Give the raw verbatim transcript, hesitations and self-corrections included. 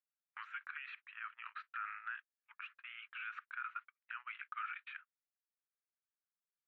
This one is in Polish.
Muzyka i śpiew nieustanny, uczty i igrzyska zapewniały jego życie.